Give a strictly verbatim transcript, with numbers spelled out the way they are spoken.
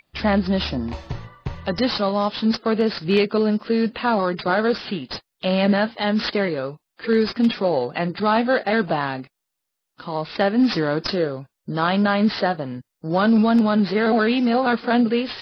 Transmission. Additional options for this vehicle include power driver seat, A M F M stereo, cruise control and driver airbag. Call seven zero two, nine nine seven, one one one zero or email our friendly